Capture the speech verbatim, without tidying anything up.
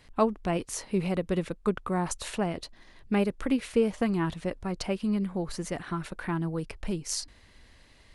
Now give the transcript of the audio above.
Old Bates, who had a bit of a good grassed flat, made a pretty fair thing out of it by taking in horses at half a crown a week apiece.